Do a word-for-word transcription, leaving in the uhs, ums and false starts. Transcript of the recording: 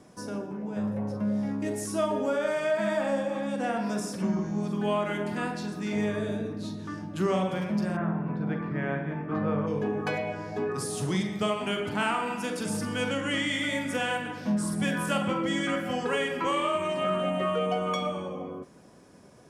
So wet, it's so wet, and the smooth water catches the edge, dropping down to the canyon below. The sweet thunder pounds it to smithereens and spits up a beautiful rainbow.